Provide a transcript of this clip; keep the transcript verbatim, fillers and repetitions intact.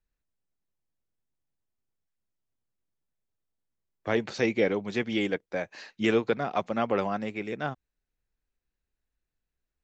भाई सही कह रहे हो, मुझे भी यही लगता है। ये लोग ना अपना बढ़वाने के लिए ना